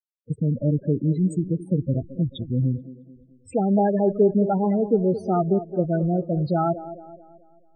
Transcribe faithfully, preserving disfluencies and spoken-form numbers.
हुसैन और कोई एजेंसी को सरबराह कर चुके हैं। इस्लामाबाद हाईकोर्ट ने कहा है कि वो साबिक गवर्नर पंजाब